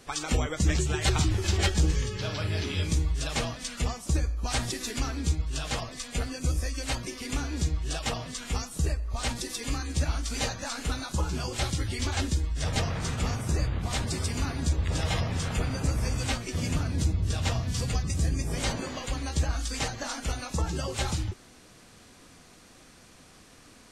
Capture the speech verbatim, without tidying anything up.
And the boy reflects like a love on your name, love on. Half step on chichi man, love on. From you know say you know dicky man, love on. Half step on chichi man, dance with your dance and a fun out a freaky man, love on. Half step on chichi man, love on. From you know say you know dicky man, love on. So what they tell me say you number one a dance with your dance and a fun out a